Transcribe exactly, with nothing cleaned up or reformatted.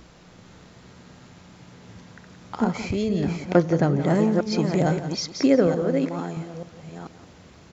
афина поздравляю тебя с первого мая